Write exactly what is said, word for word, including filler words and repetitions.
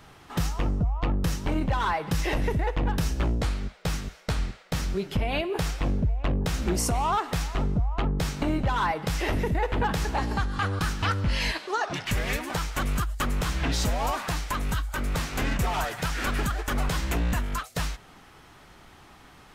He died. We came, we saw, he died. Look. We came, we saw, he died.